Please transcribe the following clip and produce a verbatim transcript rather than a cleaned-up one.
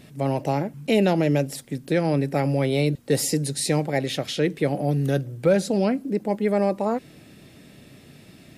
volontaires. Énormément de difficultés. On est en moyen de séduction pour aller chercher, puis on, on a besoin des pompiers volontaires.